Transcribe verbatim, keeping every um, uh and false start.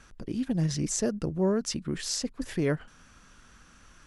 But even as he said the words, he grew sick with fear.